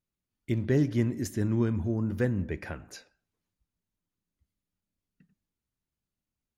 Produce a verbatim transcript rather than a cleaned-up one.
In Belgien ist er nur im Hohen Venn bekannt.